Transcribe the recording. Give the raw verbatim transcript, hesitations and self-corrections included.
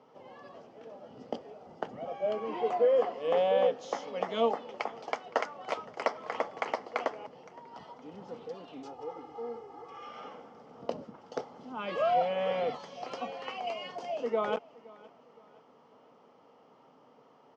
It's way to go. Nice catch. There you go.